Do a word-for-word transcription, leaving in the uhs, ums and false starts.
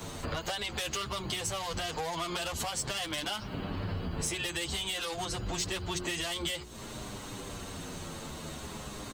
पता नहीं petrol pump कैसा होता है गोवा में, मेरा फर्स्ट टाइम है ना, इसीलिए देखेंगे, लोगों से पूछते पूछते जाएंगे।